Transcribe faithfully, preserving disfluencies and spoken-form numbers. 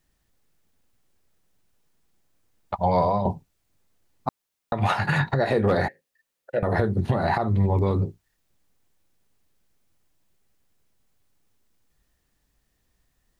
اه اه حاجة حلوة يعني. أنا بحب حابب الموضوع ده.